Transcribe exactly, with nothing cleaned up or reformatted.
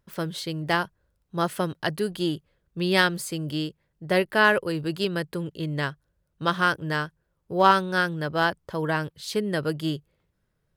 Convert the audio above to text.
ꯃꯐꯝꯁꯤꯡꯗ ꯃꯐꯝ ꯑꯗꯨꯒꯤ ꯃꯤꯌꯥꯝꯁꯤꯡꯒꯤ ꯗꯔꯀꯥꯔ ꯑꯣꯏꯕꯒꯤ ꯃꯇꯨꯡ ꯏꯟꯅ ꯃꯍꯥꯛꯅ ꯋꯥ ꯉꯥꯡꯅꯕ ꯊꯧꯔꯥꯡ ꯁꯤꯟꯅꯕꯒꯤ